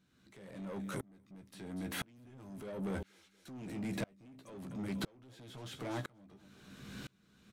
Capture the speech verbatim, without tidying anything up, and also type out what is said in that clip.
En ook met, met, met vrienden, hoewel we toen in die tijd niet over de methodes en zo spraken.